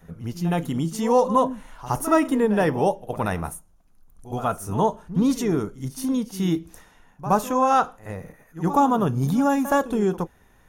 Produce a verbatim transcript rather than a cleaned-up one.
道なき道をの発売記念ライブを行います。ごがつのにじゅういちにち、場所は、えー、横浜のにぎわい座というところ、